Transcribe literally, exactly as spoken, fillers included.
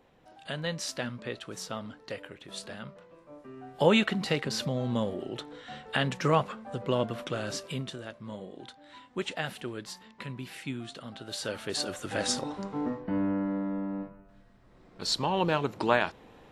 and then stamp it with some decorative stamp. Or you can take a small mould and drop the blob of glass into that mould, which afterwards can be fused onto the surface of the vessel. A small amount of glass